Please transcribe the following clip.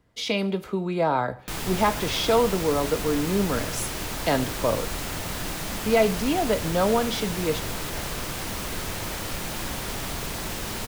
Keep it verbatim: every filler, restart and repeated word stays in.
ashamed of who we are. We have to show the world that we're numerous, end quote. The idea that no one should be ashamed